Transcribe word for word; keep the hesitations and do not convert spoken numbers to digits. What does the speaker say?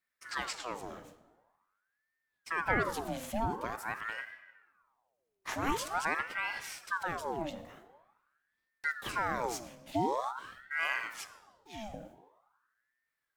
Because he loves you.